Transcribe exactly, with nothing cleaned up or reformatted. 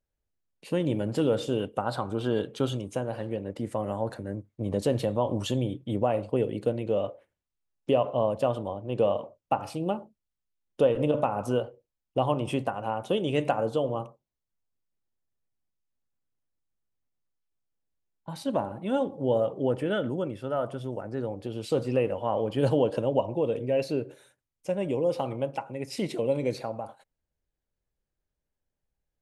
所以你们这个是靶场，就是就是你站在很远的地方，然后可能你的正前方五十米以外会有一个那个标，呃，叫什么那个靶心吗？对，那个靶子，然后你去打它，所以你可以打得中吗？啊，是吧？因为我我觉得，如果你说到就是玩这种就是射击类的话，我觉得我可能玩过的应该是在那游乐场里面打那个气球的那个枪吧。